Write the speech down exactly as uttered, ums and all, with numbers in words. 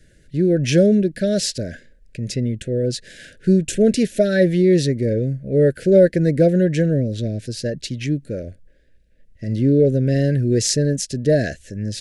You are Joan DaCosta, continued Torres, who twenty-five years ago were a clerk in the Governor-General's office at Tijuco. And you are the man who was sentenced to death in this